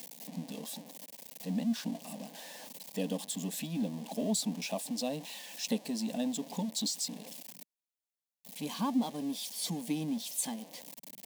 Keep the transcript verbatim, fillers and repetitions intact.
dürfen. Der Menschen aber, der doch zu so vielem und Großem geschaffen sei, stecke sie ein so kurzes Ziel. Wir haben aber nicht zu wenig Zeit.